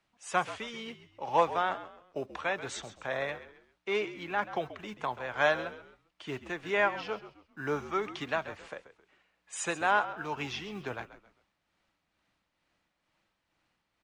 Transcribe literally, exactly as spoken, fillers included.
Sa fille revint auprès de son père, et il accomplit envers elle, qui était vierge, le vœu qu'il avait fait. C'est là l'origine de la